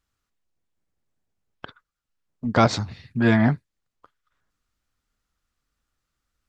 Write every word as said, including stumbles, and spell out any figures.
En casa. Bien, ¿eh?